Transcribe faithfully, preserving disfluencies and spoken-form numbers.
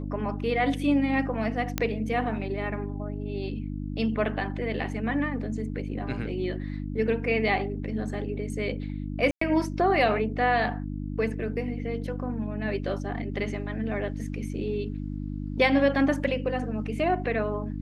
como que ir al cine era como esa experiencia familiar muy importante de la semana, entonces pues íbamos uh-huh. seguido. Yo creo que de ahí empezó a salir ese, ese gusto y ahorita pues creo que se ha hecho como una habitosa entre semanas, la verdad es que sí, ya no veo tantas películas como quisiera, pero